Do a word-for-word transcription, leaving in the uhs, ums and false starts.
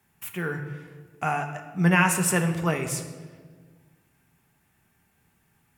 after uh, Manasseh set in place,